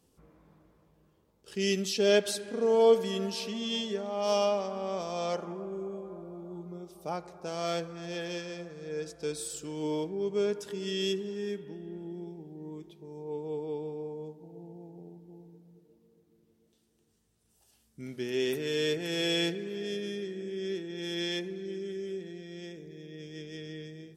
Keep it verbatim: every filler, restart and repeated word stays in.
Princeps provinciarum facta est sub tributo. Be